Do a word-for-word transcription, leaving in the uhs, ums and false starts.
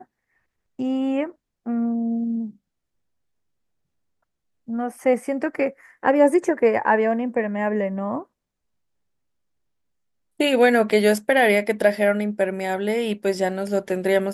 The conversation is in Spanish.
Y mm, no sé, siento que habías dicho que había un impermeable, ¿no? Sí, bueno, que yo esperaría que trajera un impermeable y pues ya nos lo tendríamos